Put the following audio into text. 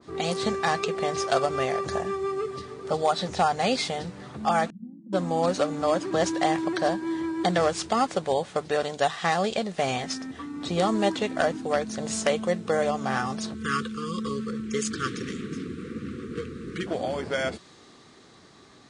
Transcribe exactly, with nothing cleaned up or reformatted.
Ancient occupants of America. The Washita Nation are the Moors of Northwest Africa and are responsible for building the highly advanced geometric earthworks and sacred burial mounds found all over this continent. People always ask